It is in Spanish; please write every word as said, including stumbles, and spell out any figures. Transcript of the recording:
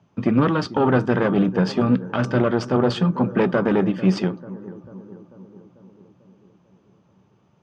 continuar las obras de rehabilitación hasta la restauración completa del edificio.